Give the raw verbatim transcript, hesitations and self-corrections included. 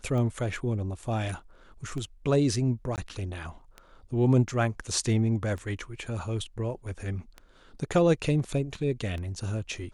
throwing fresh wood on the fire, which was blazing brightly now. The woman drank the steaming beverage which her host brought with him. The colour came faintly again into her cheeks.